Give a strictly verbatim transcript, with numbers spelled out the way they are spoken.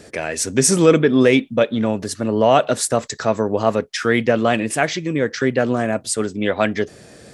Guys, so this is a little bit late, but you know, there's been a lot of stuff to cover. We'll have a trade deadline, and it's actually going to be our trade deadline episode is going to be our hundredth